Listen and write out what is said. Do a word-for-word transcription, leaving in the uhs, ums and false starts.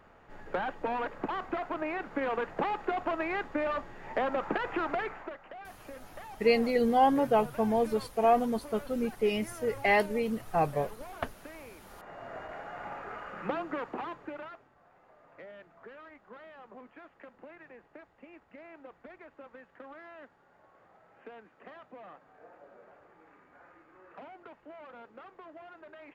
Fastball, it's popped up in the infield. It's popped up in the infield, and the pitcher makes the catch. And... Prende il nome dal famoso astronomo statunitense Edwin Hubble. Munger popped it up, and Gary Graham, who just completed his fifteenth game, the biggest of his career, sends Tampa home to Florida, number one in the nation.